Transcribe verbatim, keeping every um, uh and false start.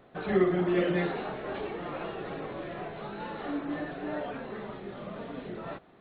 Two are going to be up next.